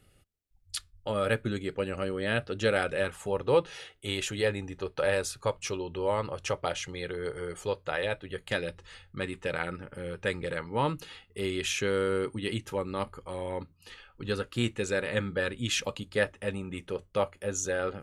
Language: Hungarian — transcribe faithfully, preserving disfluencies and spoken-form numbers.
a repülőgép anyahajóját, a Gerald R. Fordot, és ugye elindította ehhez kapcsolódóan a csapásmérő flottáját, ugye kelet-mediterrán tengeren van, és ugye itt vannak a, ugye az a kétezer ember is, akiket elindítottak ezzel